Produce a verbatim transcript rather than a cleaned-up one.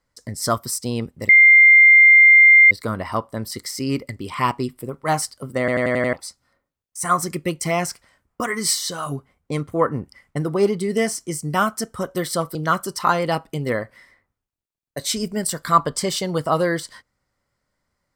and self-esteem that is going to help them succeed and be happy for the rest of their lives. Sounds like a big task, but it is so important. And the way to do this is not to put their self-esteem, not to tie it up in their achievements or competition with others.